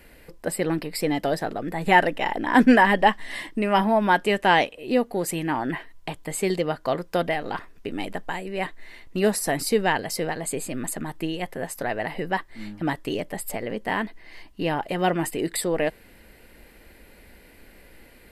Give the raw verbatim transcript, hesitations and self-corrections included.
Mutta silloinkin, kun siinä ei toisaalta ole mitään järkeä enää nähdä, niin mä huomaan, että jotain, joku siinä on, että silti vaikka on ollut todella pimeitä päiviä, niin jossain syvällä, syvällä sisimmässä mä tiedän, että tästä tulee vielä hyvä, mm. ja mä tiedän, että tästä selvitään. Ja, ja varmasti yksi suuri